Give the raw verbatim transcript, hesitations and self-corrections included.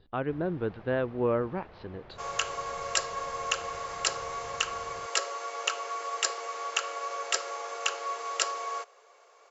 I remembered there were rats in it.